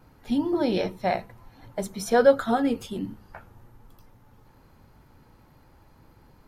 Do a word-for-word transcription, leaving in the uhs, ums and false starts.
Tingley effect, as pseudocognitin.